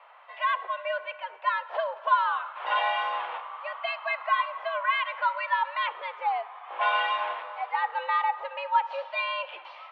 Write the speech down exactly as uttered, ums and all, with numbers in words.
Gospel music has gone too far. You think we've gotten too radical with our messages? It doesn't matter to me what you think.